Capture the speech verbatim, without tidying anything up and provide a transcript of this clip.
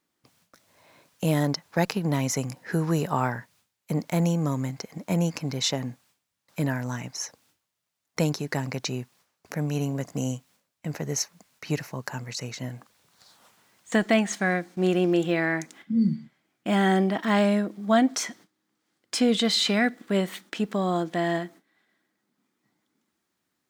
and recognizing who we are in any moment, in any condition in our lives. Thank you, Gangaji, for meeting with me and for this beautiful conversation. So thanks for meeting me here. Mm. And I want to just share with people the